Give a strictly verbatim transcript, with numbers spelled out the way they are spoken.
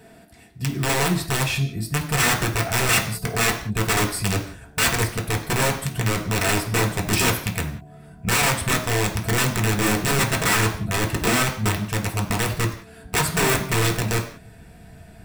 Die Rolling Station is niet gemaakt door der allererste Ort in der Galaxie, aber es gibt auch große zu tun mit Reisenden zu beschäftigen. Nahrungsmittel, die Gründe der Realität der Planeten, alle Gebäude werden schon davon berichtet, dass wir gelegentlich